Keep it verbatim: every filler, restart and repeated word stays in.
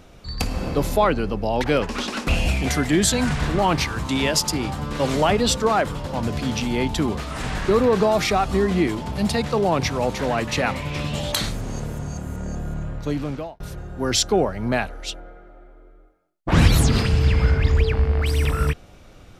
the farther the ball goes. Introducing Launcher D S T, the lightest driver on the P G A Tour. Go to a golf shop near you and take the Launcher Ultralight Challenge. Cleveland Golf, where scoring matters.